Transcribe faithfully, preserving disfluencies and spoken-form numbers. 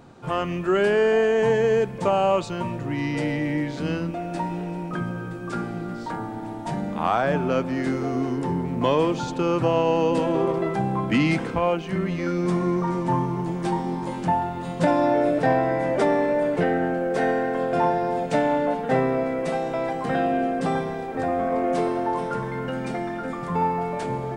Hundred thousand reasons I love you most of all, because you're you.